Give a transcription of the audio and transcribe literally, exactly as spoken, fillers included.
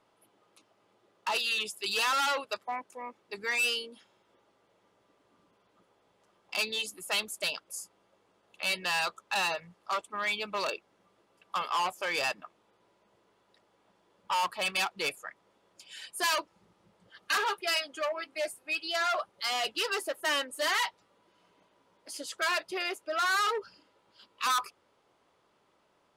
I used the yellow, the purple, the green, and used the same stamps. And the um, ultramarine and blue on all three of them. All came out different. So, I hope y'all enjoyed this video. Uh, give us a thumbs up. Subscribe to us below. I'll